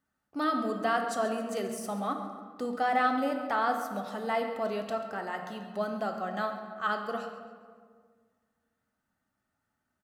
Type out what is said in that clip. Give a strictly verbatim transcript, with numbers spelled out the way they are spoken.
मा मुद्दा चलिन्जेलसम्म तुकारामले ताजमहललाई पर्यटकका लागि बन्द गर्न आग्रह